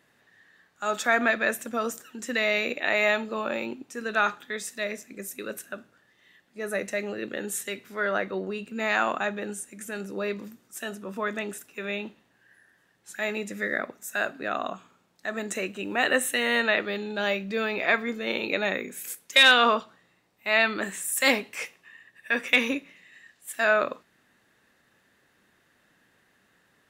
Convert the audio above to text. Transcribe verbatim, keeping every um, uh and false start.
I'll try my best to post them today. I am going to the doctor's today so I can see what's up, because I technically been sick for like a week now. I've been sick since way be since before Thanksgiving. So I need to figure out what's up, y'all. I've been taking medicine. I've been like doing everything, and I still am sick. Okay? So